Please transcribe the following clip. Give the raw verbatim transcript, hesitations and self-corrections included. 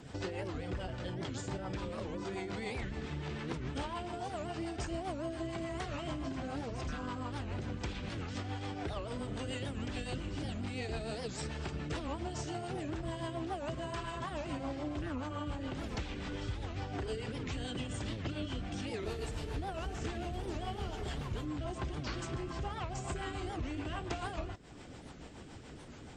staring at and just tell me, oh baby, I love you till the end of time. All of the million years, promise to remember that you're mine. Baby, can you see through the tears? Nothing more than those pictures before I say, remember.